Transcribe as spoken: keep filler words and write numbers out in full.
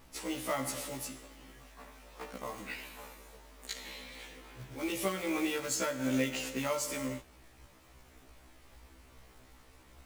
twenty-five to forty. Um, when they found him on the other side of the lake, they asked him,